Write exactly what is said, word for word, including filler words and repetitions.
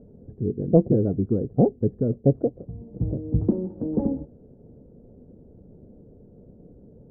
do it then. Okay, that'd be great. All right, let's go. Let's go. Let's go.